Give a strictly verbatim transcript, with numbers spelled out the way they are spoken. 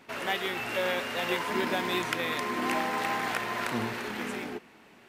Megyünk, megyünk fürdeni, izé.